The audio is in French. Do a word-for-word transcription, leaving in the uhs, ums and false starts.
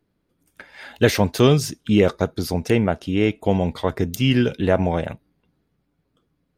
La chanteuse y est représentée maquillée comme un crocodile larmoyant.